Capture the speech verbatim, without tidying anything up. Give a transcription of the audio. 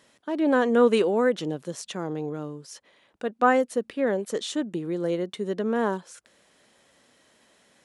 I do not know the origin of this charming rose, but by its appearance it should be related to the damask.